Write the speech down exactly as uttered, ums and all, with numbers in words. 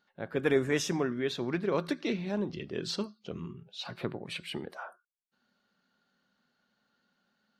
그들의 회심을 위해서 우리들이 어떻게 해야 하는지에 대해서 좀 살펴보고 싶습니다.